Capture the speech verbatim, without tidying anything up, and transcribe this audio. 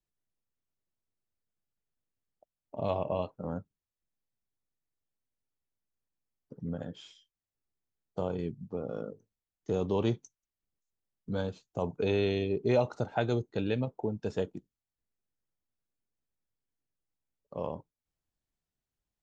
اه اه تمام. ماشي. طيب آه، كده دوري. ماشي. طب ايه ايه اكتر حاجة بتكلمك وانت ساكت؟ اه.